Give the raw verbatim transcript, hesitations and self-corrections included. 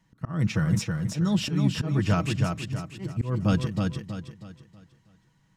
car insurance, and they'll show you coverage options, your budget, budget, budget, budget.